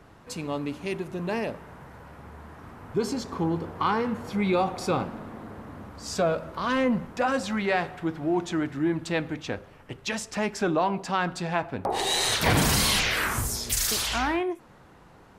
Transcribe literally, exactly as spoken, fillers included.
on the head of the nail. This is called iron three oxide. So iron does react with water at room temperature. It just takes a long time to happen. The iron